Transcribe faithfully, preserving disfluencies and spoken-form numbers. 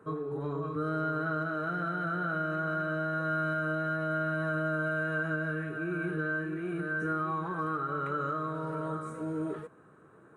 قبائل لتعارفوا